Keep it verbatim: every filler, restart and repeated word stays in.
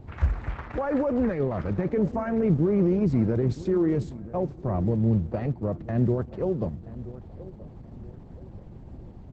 Why wouldn't they love it? They can finally breathe easy that a serious health problem would bankrupt and or kill them.